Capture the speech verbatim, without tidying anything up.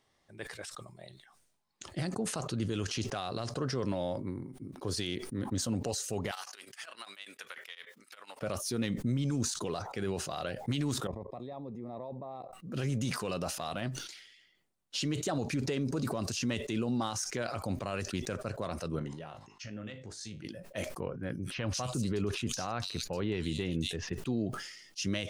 crescono meglio. È anche un fatto di velocità. L'altro giorno così mi sono un po' sfogato internamente perché per un'operazione minuscola che devo fare, minuscola, parliamo di una roba ridicola da fare, ci mettiamo più tempo di quanto ci mette Elon Musk a comprare Twitter per quarantadue miliardi. Cioè non è possibile. Ecco, c'è un fatto di velocità che poi è evidente. Se tu ci metti